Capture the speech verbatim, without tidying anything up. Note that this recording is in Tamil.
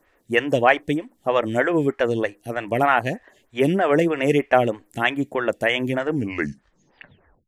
எந்த வாய்ப்பையும் அவர் நழுவ விட்டதில்லை. அதன் பலனாக என்ன விளைவு நேரிட்டாலும் தாங்கிக் கொள்ள தயங்கினதும் இல்லை.